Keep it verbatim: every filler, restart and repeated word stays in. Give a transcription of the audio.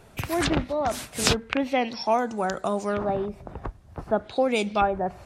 were developed to represent hardware overlays supported by the